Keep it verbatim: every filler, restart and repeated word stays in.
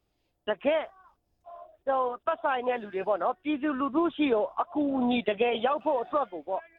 တကယ်တော့ပတ်ဆိုင်တဲ့လူတွေပေါ့နော်ပြည်သူလူထုရှိကိုအကူအညီတကယ်ရောက်ဖို့အတွက်ကိုပေါ့